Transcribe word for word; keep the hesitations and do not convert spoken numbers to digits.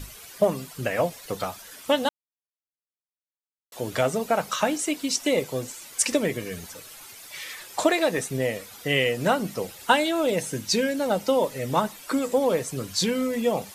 本だよとか、これなこう画像から解析してこう突き止めてくれるんですよ。これがですね、えー、なんと アイオーエスじゅうなな と、えー、MacOS のじゅうよん